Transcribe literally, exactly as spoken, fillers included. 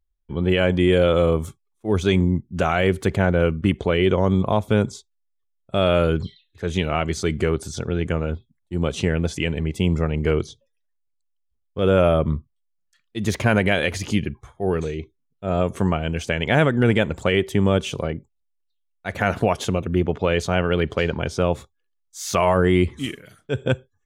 the idea of forcing dive to kind of be played on offense. Uh, because, you know, obviously goats isn't really going to do much here unless the enemy team's running goats. But um, it just kind of got executed poorly, uh, from my understanding. I haven't really gotten to play it too much. Like, I kind of watched some other people play, so I haven't really played it myself. Sorry. Yeah.